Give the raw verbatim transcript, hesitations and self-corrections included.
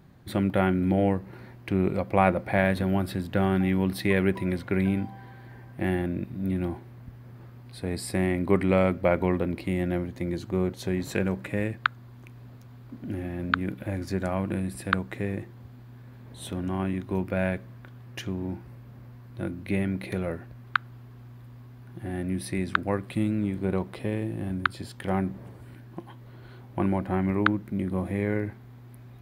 some time more to apply the patch, and once it's done you will see everything is green. And you know, so he's saying good luck, buy golden key, and everything is good. So he said okay, and you exit out, and he said okay. So now you go back to the game killer, and you see it's working. You get okay, and just grant one more time root, and you go here,